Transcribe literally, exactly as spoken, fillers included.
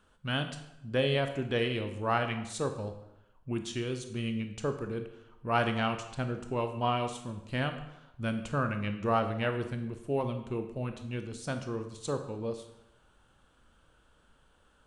meant day after day of riding circle, which is, being interpreted, riding out ten or twelve miles from camp, then turning and driving everything before them to a point near the center of the circle, thus